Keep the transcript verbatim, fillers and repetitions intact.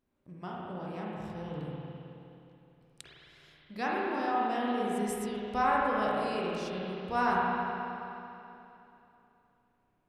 מה הוא היה מוכר לי? גם אם הוא היה אומר לי, זה סרפד רעיל, שנופה,